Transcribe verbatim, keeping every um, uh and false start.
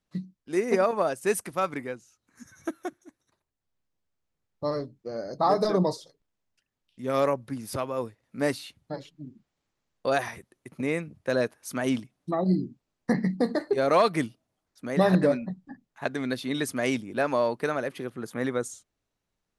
ليه يابا سيسك فابريجاس. طيب آه، تعالى دوري اتس- مصر. يا ربي دي صعبة قوي. ماشي. ماشي. واحد اتنين تلاتة اسماعيلي. اسماعيلي. يا راجل. اسماعيلي حد مانجا. من حد من الناشئين الاسماعيلي؟ لا ما هو كده ما لعبش غير في الاسماعيلي بس.